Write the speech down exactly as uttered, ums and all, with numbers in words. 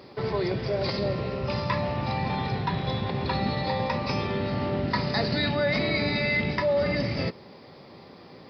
For your presence. As we wait for you.